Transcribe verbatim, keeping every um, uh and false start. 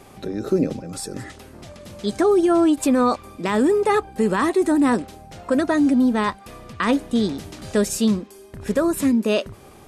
というふうに思いますよね。伊藤洋一のラウンドアップワールドナウ。この番組は アイティー、都心、不動産で